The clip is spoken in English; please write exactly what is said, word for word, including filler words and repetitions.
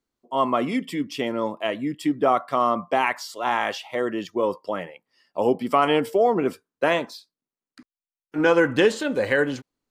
on my YouTube channel at youtube.com backslash Heritage Wealth Planning. I hope you find it informative. Thanks. Another edition of the Heritage